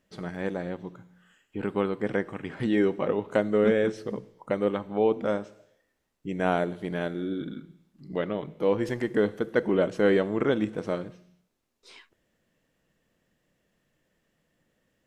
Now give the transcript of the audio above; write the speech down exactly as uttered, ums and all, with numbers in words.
personajes de la época. Yo recuerdo que recorrí Valledupar buscando eso, buscando las botas y nada, al final, bueno, todos dicen que quedó espectacular, se veía muy realista, ¿sabes?